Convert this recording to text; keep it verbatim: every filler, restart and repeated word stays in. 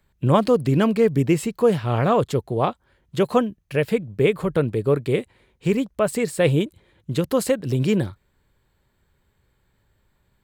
ᱱᱚᱶᱟ ᱫᱚ ᱫᱤᱱᱟᱹᱢ ᱜᱮ ᱵᱤᱫᱮᱥᱤ ᱠᱚᱭ ᱦᱟᱦᱟᱲᱟ ᱚᱪᱚ ᱠᱚᱣᱟ ᱡᱚᱠᱷᱚᱱ ᱴᱨᱟᱯᱷᱤᱠ ᱵᱮᱼᱜᱷᱚᱴᱚᱱ ᱵᱮᱜᱚᱨ ᱜᱮ ᱦᱤᱨᱤᱡ ᱯᱟᱹᱥᱤᱨ ᱥᱟᱹᱦᱤᱡ ᱡᱚᱛᱚ ᱥᱮᱫ ᱞᱤᱸᱜᱤᱱᱟ ᱾